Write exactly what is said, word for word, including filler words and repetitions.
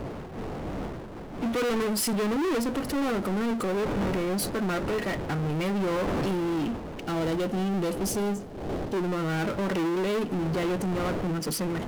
Y por lo menos, si yo no me hubiese puesto la vacuna del COVID, me hubiera ido súper mal porque a mí me dio y ahora yo tengo un déficit pulmonar horrible y ya yo tenía vacunas hace un mes.